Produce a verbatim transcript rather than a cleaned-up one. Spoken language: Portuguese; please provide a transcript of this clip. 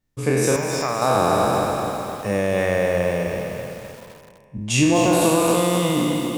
oferecer um salário é, de uma pessoa que